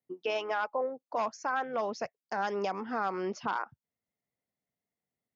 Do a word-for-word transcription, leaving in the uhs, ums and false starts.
嘅阿公過山路食晏飲下午茶